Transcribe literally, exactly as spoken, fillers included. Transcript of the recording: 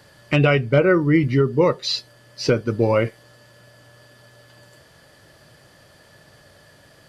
"And I'd better read your books," said the boy.